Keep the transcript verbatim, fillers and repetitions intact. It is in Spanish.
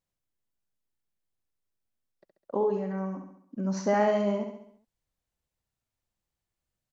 Uy, yo no, no sé,